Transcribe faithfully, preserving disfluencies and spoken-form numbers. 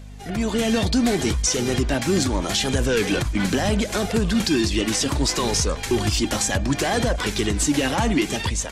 lui aurait alors demandé si elle n'avait pas besoin d'un chien d'aveugle. Une blague un peu douteuse via les circonstances. Horrifié par sa boutade, après qu'Hélène Ségara lui ait appris ça.